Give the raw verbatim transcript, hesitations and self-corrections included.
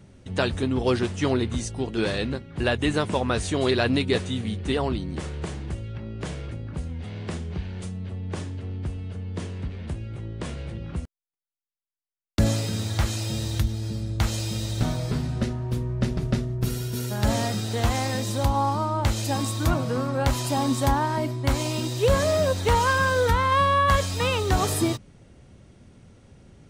Vital que nous rejetions les discours de haine, la désinformation et la négativité en ligne.